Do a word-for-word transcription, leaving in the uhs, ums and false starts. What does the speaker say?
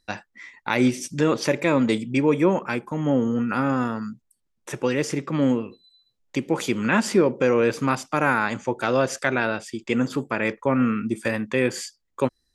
Ahí s- de- cerca de donde vivo yo hay como una, se podría decir como tipo gimnasio, pero es más para enfocado a escaladas y tienen su pared con diferentes